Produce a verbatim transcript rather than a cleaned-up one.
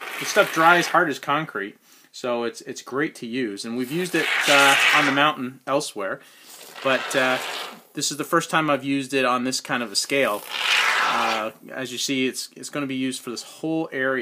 the stuff dries hard as concrete, so it's it's great to use. And we've used it uh, on the mountain elsewhere, but uh, this is the first time I've used it on this kind of a scale. Uh, as you see, it's it's going to be used for this whole area.